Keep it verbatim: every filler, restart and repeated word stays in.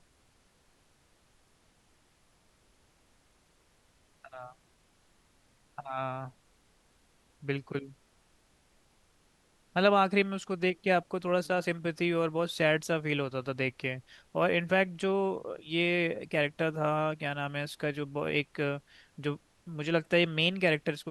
हाँ हाँ, बिल्कुल। मतलब आखिरी में उसको देख के आपको थोड़ा सा सिंपैथी और बहुत सैड सा फील होता था देख के। और इनफैक्ट जो ये कैरेक्टर था, क्या नाम है इसका, जो बो- एक जो मुझे लगता है मेन कैरेक्टर